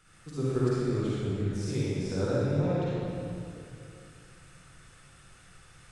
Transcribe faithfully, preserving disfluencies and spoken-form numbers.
This was the first English movie he'd seen, he said, and he liked it.